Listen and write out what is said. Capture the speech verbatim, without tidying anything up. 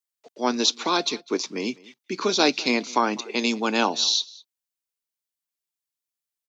on this project with me because I can't find anyone else.